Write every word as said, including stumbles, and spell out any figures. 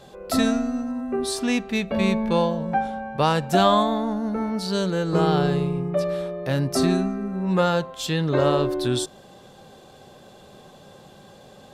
Two sleepy people by dawn's early light, and too much in love to